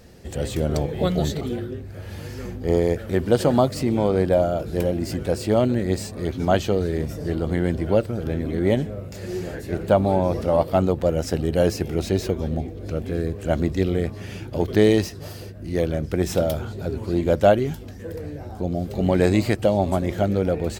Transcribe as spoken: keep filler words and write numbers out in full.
¿Cuándo sería? Eh, el plazo máximo de la, de la licitación es, es mayo de, del dos mil veinticuatro, del año que viene. Estamos trabajando para acelerar ese proceso, como traté de transmitirle a ustedes y a la empresa adjudicataria. Como, como les dije, estamos manejando la posibilidad